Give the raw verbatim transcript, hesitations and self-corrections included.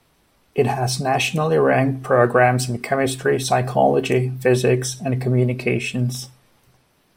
It has nationally ranked programs in chemistry, psychology, physics, and communications.